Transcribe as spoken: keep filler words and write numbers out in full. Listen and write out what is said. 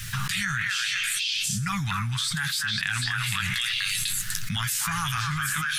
perish. No one will snatch them out of my hand. My Father who